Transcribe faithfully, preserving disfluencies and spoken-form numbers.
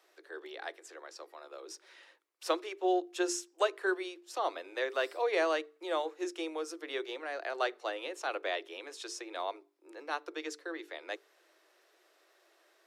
the Kirby. I consider myself one of those. Some people just like Kirby some, and they're like, oh yeah, like, you know, his game was a video game, and I, I like playing it. It's not a bad game. It's just, you know, I'm not the biggest Kirby fan. Like,